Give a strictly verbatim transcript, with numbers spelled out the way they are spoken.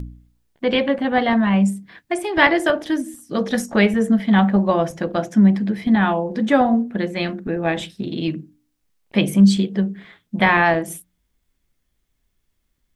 Daria para trabalhar mais. Mas tem várias outras, outras coisas no final que eu gosto. Eu gosto muito do final do John, por exemplo. Eu acho que fez sentido. Das